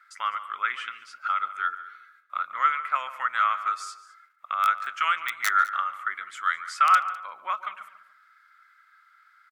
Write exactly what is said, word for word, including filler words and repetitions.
Islamic Relations out of their uh, Northern California office uh, to join me here on Freedom's Ring. Saad, uh, welcome to...